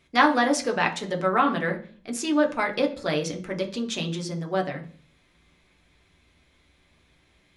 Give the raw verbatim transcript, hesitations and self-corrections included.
Now let us go back to the barometer and see what part it plays in predicting changes in the weather.